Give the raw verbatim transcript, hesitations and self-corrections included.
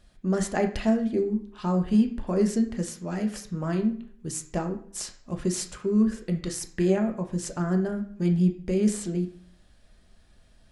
Must I tell you how he poisoned his wife's mind with doubts of his truth and despair of his honor when he basely